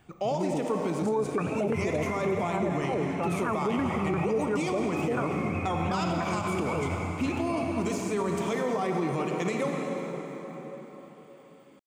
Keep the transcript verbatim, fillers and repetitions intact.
All these different businesses who can't try to find a way to survive. And what we're dealing with here are mom and pop stores. People who this is their entire livelihood and they don't